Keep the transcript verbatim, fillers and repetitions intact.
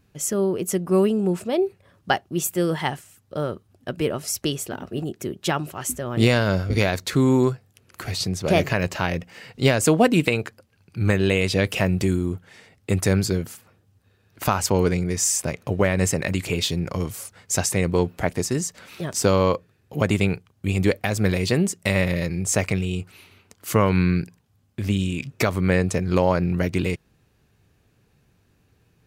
So it's a growing movement, but we still have a, a bit of space. La. We need to jump faster on yeah, it. Yeah, okay, I have two questions, but can. They're kind of tied. Yeah, so what do you think Malaysia can do in terms of fast forwarding this like awareness and education of sustainable practices? Yep. So what do you think we can do as Malaysians? And secondly, from the government and law and regulation